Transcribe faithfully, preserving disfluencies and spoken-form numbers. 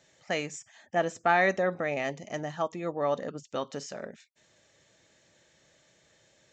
place that inspired their brand and the healthier world it was built to serve.